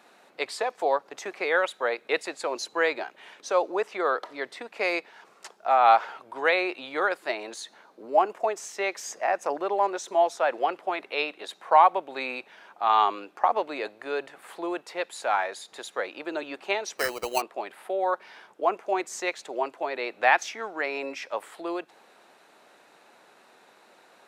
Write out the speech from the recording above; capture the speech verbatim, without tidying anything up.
Except for the two K Aerospray, it's its own spray gun. So with your, your two K uh, gray urethanes, one point six, that's a little on the small side. one point eight is probably, um, probably a good fluid tip size to spray. Even though you can spray with a one point four, one point six to one point eight, that's your range of fluid